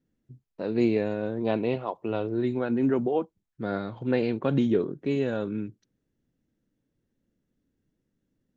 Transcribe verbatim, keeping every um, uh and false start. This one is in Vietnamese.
Tại vì ờ, ngành em học là liên quan đến robot, mà hôm nay em có đi dự cái ờ,